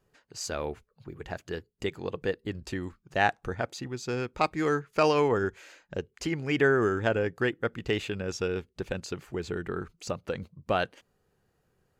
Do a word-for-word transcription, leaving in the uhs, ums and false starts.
So we would have to dig a little bit into that. Perhaps he was a popular fellow or a team leader or had a great reputation as a defensive wizard or something. But